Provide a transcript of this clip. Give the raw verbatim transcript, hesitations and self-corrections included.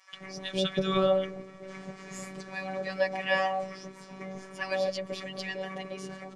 Jest nieprzewidywalny. To jest moja ulubiona gra. Całe życie poświęciłem na tenisa.